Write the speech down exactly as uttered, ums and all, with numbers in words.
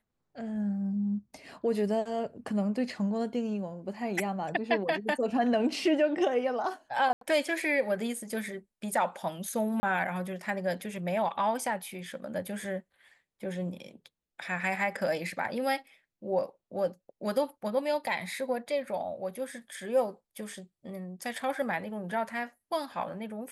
嗯，我觉得可能对成功的定义我们不太一样吧，就是我这个做出来能吃就可以了。呃，对，就是我的意思就是比较蓬松嘛，然后就是它那个就是没有凹下去什么的，就是就是你还还还可以是吧？因为我我我都我都没有感受过这种，我就是只有就是嗯在超市买那种你知道它混好的那种